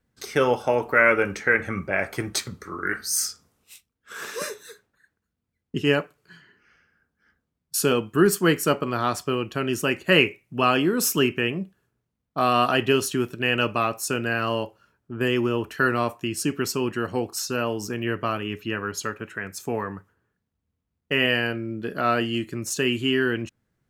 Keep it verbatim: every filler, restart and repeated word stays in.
kill Hulk rather than turn him back into Bruce. Yep. So Bruce wakes up in the hospital and Tony's like, hey, while you were sleeping, uh, I dosed you with the nanobots, so now they will turn off the super soldier Hulk cells in your body if you ever start to transform. And uh, you can stay here and